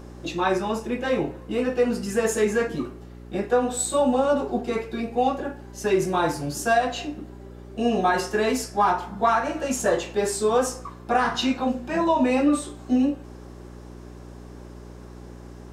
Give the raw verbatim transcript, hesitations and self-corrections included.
mais onze, trinta e um. E ainda temos dezesseis aqui. Então, somando, o que é que tu encontra? seis mais um, sete. um mais três, quatro. quarenta e sete pessoas praticam pelo menos um